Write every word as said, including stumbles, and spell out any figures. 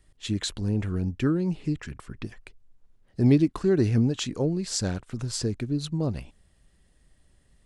She explained her enduring hatred for Dick, and made it clear to him that she only sat for the sake of his money.